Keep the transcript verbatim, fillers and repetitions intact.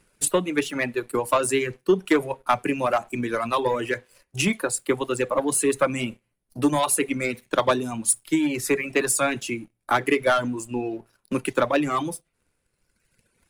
todo investimento que eu vou fazer, tudo que eu vou aprimorar e melhorar na loja, dicas que eu vou trazer para vocês também do nosso segmento que trabalhamos, que seria interessante agregarmos no, no que trabalhamos.